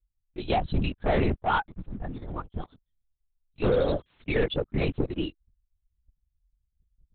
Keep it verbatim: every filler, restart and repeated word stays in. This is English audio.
But yes, you need clarity of thought because sometimes you're going to want to challenge your spiritual creativity.